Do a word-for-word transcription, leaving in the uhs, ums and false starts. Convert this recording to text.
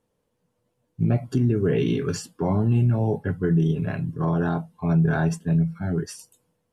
McGillivray was born in Old Aberdeen and brought up on the island of Harris.